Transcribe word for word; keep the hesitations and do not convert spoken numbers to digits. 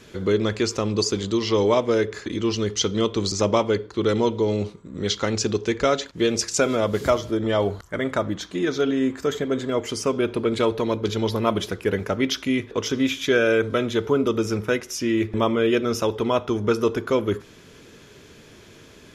Bo jednak jest tam dosyć dużo ławek i różnych przedmiotów, zabawek, które mogą mieszkańcy dotykać, więc chcemy, aby każdy miał rękawiczki. Jeżeli ktoś nie będzie miał przy sobie, to będzie automat, będzie można nabyć takie rękawiczki. Oczywiście będzie płyn do dezynfekcji. Mamy jeden z automatów bezdotykowych.